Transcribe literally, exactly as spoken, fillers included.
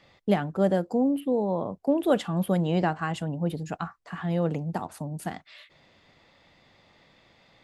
两个的工作工作场所，你遇到他的时候，你会觉得说啊，他很有领导风范。